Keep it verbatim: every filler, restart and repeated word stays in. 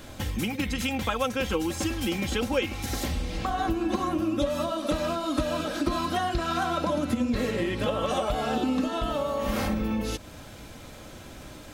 明日之星百万歌手心领神会。